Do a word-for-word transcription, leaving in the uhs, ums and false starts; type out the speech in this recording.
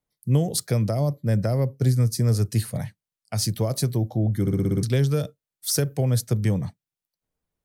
но скандалът не дава признаци на затихване, а ситуацията около Георги изглежда все по-нестабилна.